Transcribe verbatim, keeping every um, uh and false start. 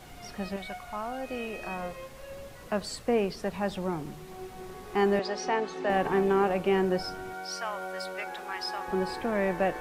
Because there's a quality of, of space that has room. And there's a sense that I'm not, again, this self, this victim myself in the story, but